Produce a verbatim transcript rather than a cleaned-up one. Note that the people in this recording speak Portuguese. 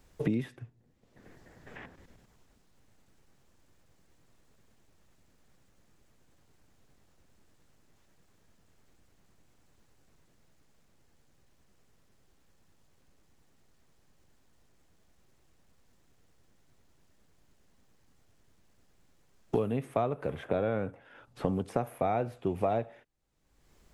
pista. Pô, nem fala, cara. Os caras são muito safados. Tu vai.